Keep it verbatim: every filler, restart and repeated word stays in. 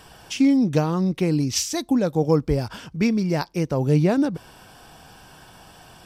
Txingankeli sekulako golpea bi mila eta hogeian